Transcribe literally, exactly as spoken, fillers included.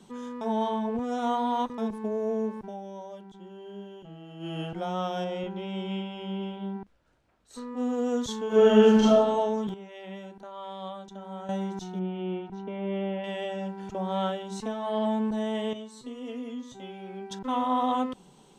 我啊，复活之来临，此时昼夜大斋期间，转向内心心插